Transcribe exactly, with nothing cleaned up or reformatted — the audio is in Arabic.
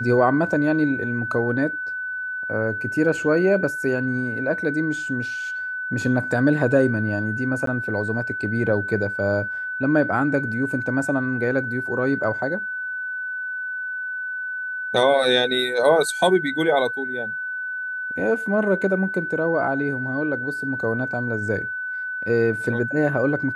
دي هو عامة يعني ال- المكونات آه، كتيرة شوية، بس يعني الأكلة دي مش مش مش إنك تعملها دايما، يعني دي مثلا في العزومات الكبيرة وكده، فلما يبقى عندك ضيوف، أنت مثلا جايلك ضيوف قريب أو حاجة. اه يعني اه اصحابي بيجوا لي على طول يعني. إيه، في مرة كده ممكن تروق عليهم. هقولك بص المكونات عاملة إزاي. إيه، في البداية هقولك